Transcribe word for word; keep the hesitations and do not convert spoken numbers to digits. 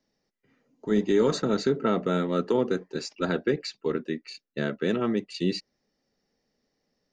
Kuigi osa sõbrapäeva toodetest läheb ekspordiks, jääb enamik siiski